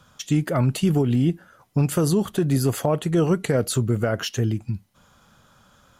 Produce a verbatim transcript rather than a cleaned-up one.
stieg am Tivoli und versuchte die sofortige Rückkehr zu bewerkstelligen.